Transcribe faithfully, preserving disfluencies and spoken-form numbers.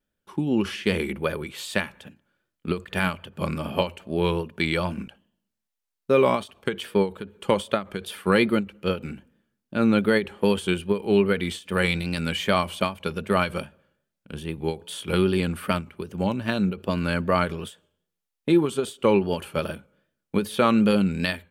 cool shade where we sat and looked out upon the hot world beyond. The last pitchfork had tossed up its fragrant burden, and the great horses were already straining in the shafts after the driver, as he walked slowly in front with one hand upon their bridles. He was a stalwart fellow, with sunburned neck